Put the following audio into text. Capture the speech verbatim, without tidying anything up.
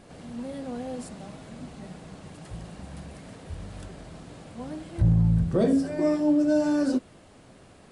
Praise the one with us.